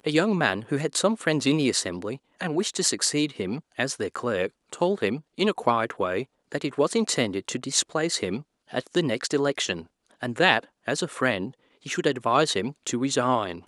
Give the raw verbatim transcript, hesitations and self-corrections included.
A young man who had some friends in the assembly and wished to succeed him as their clerk told him, in a quiet way, that it was intended to displace him at the next election, and that, as a friend, he should advise him to resign.